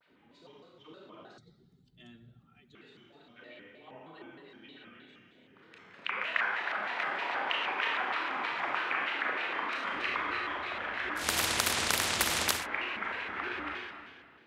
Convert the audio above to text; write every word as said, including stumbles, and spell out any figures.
And I just